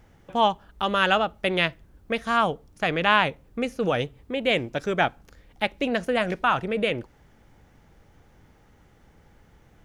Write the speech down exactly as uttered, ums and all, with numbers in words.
พอเอามาแล้วแบบเป็นไงไม่เข้าใส่ไม่ได้ไม่สวยไม่เด่นแต่คือแบบ acting นักแสดงหรือเปล่าที่ไม่เด่น